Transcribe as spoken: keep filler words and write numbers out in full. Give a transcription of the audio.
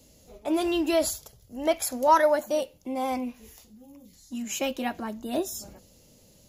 And then you just mix water with it, and then you shake it up like this.